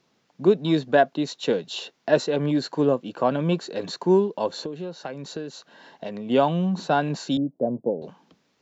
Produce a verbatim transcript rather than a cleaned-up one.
Good News Baptist Church, S M U School of Economics and School of Social Sciences and Leong San See Temple.